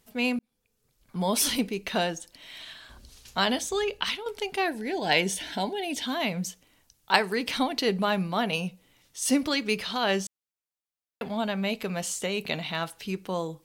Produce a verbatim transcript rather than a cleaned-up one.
me, mostly because honestly, I don't think I realized how many times I recounted my money simply because I didn't want to make a mistake and have people